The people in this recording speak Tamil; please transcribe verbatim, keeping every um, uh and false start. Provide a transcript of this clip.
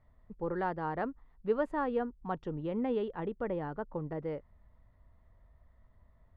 பொருளாதாரம் விவசாயம் மற்றும் எண்ணெயை அடிப்படையாகக் கொண்டது.